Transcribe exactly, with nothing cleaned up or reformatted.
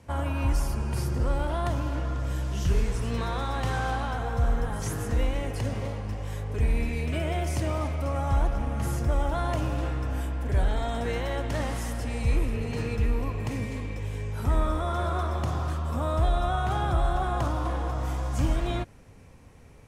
Иисус твоим, жизнь моя расцветет, принесет плоды свои, праведности и любви.